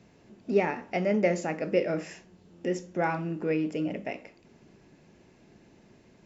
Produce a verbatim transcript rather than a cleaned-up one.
ya and then there's like a bit of this brown grey thing at the back